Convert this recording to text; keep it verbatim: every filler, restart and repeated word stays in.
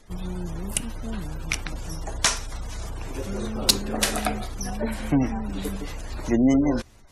Ganyan yun.